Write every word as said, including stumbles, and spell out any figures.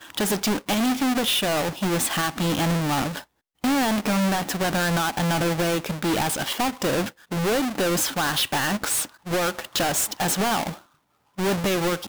does it do anything but show he was happy and in love. And going back to whether or not another way could be as effective, would those flashbacks work just as well? Would they work